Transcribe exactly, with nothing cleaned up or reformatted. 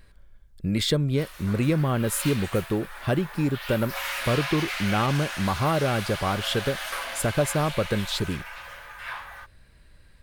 நிஷம்ய ம்ரியமாணஸ்ய முகதோ ஹரிகீர்த்தனம் பர்துர் நாம மகாராஜ பார்ஷத ஸகஸாபதன் ஸ்ரீ.